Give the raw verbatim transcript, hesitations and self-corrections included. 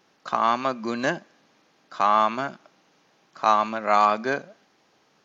කාම ගුණ කාම කාම රාග